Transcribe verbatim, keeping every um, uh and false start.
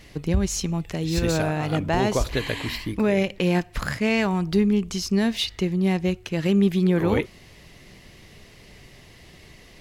Et Simon Tailleux ça, à la basse. Un beau quartet acoustique. Ouais, oui. Et après, en deux mille dix-neuf, j'étais venue avec Rémi Vignolo. Oui.